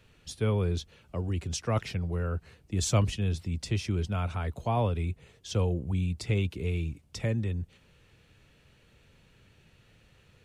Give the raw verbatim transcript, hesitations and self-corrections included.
still is a reconstruction where the assumption is the tissue is not high quality, so we take a tendon